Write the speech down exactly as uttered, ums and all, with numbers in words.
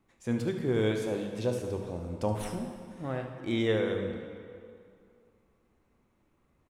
C'est un truc, euh, ça, déjà ça doit prendre un temps fou. Ouais. Et, euh,